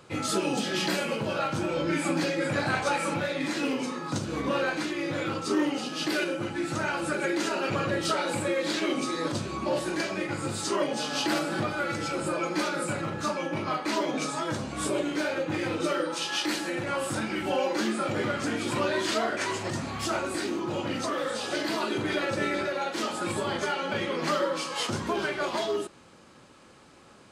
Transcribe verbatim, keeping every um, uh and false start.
Too. Never thought I could be some niggas that act like some ladies do. But I did and I'm through. Dealing with these clowns that they telling, but they try to say it's you. Most of them niggas are screwed. Nothing but the pictures of the brothers and I'm coming with my crews. So you better be alert. They don't send me for a reason. Bigger pictures for their shirt. Try to see who gon' be first. They want to be that nigga that I trust, so I gotta make them hurt. Go make a whole